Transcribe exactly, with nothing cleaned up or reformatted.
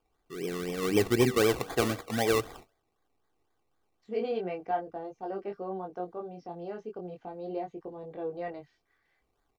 Eh, elegir entre dos opciones, ¿cómo ves? Sí, me encanta. Es algo que juego un montón con mis amigos y con mi familia, así como en reuniones.